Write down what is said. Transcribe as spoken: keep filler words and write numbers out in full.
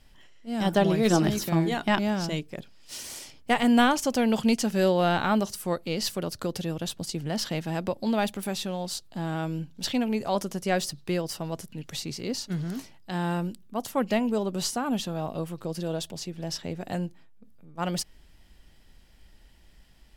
Ja, ja daar leer je dan zeker. echt van. Ja, ja. ja, zeker. Ja, en naast dat er nog niet zoveel uh, aandacht voor is, voor dat cultureel responsief lesgeven, hebben onderwijsprofessionals um, misschien ook niet altijd het juiste beeld van wat het nu precies is. Mm-hmm. Um, wat voor denkbeelden bestaan er zowel over cultureel responsief lesgeven en waarom is